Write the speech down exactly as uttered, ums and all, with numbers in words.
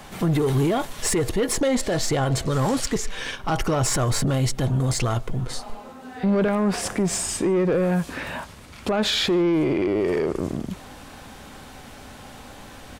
Un jūlijā sietpiedsmeistars Jānis Muravskis atklās savus meistaru noslēpumus. Muravskis ir plaši